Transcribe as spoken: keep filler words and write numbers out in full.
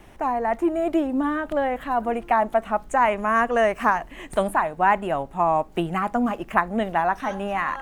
ตายแล้วที่นี่ดีมากเลยค่ะบริการประทับใจมากเลยค่ะสงสัยว่าเดี๋ยวพอปีหน้าต้องมาอีกครั้งหนึ่งแล้วล่ะค่ะเนี่ย